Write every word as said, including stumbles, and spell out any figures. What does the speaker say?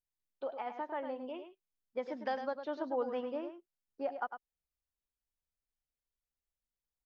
तो ऐसा कर लेंगे, जैसे दस बच्चों से बोल देंगे कि अब